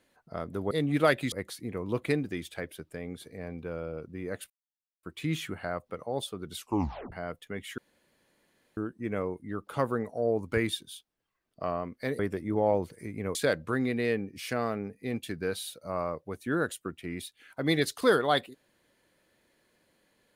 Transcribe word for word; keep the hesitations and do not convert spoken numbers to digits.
uh, the way, and you'd like you, you know, look into these types of things and uh, the expertise you have, but also the disclosure you have to make sure you're, you know, you're covering all the bases. Um, anyway, that you all, you know, said, bringing in Sean into this uh, with your expertise. I mean, it's clear, like,